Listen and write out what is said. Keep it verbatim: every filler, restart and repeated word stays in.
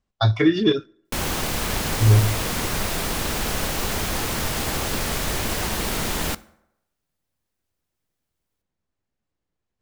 Acredito. Né?